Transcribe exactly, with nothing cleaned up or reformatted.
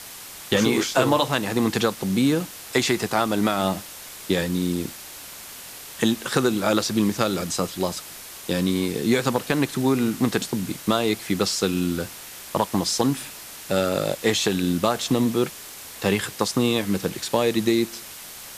يعني مرة ثانية هذه منتجات طبية، أي شيء تتعامل مع يعني خذ على سبيل المثال العدسات اللاصقة، يعني يعتبر كأنك تقول منتج طبي، ما يكفي بس رقم الصنف، آه، إيش الباتش نمبر، تاريخ التصنيع، مثل expiry date،